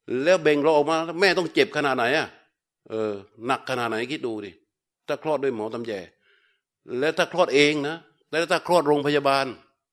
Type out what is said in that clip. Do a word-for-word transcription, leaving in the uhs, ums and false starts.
แล้วเบ่งเราออกมาแม่ต้องเจ็บขนาดไหนอ่ะเออหนักขนาดไหนคิดดูดิถ้าคลอดด้วยหมอตำแยแล้วถ้าคลอดเองนะแล้วถ้าคลอดโรงพยาบาล